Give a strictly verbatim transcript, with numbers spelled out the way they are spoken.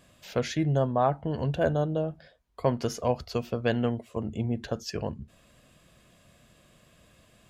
verschiedener Marken untereinander kommt es auch zur Verwendung von Imitationen.